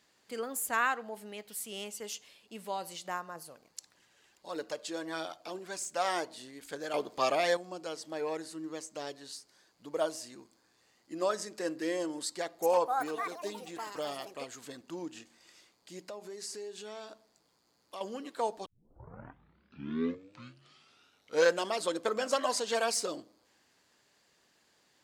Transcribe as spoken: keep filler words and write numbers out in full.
de lançar o movimento Ciências e Vozes da Amazônia? Olha, Tatiane, a Universidade Federal do Pará é uma das maiores universidades do Brasil. E nós entendemos que a COP, eu, eu tenho dito para, para a juventude, que talvez seja a única oportunidade é, na Amazônia, pelo menos a nossa geração.